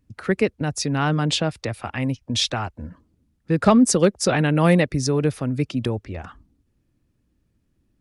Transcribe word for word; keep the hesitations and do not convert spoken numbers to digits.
die Cricket-Nationalmannschaft der Vereinigten Staaten. Willkommen zurück zu einer neuen Episode von Wikidopia.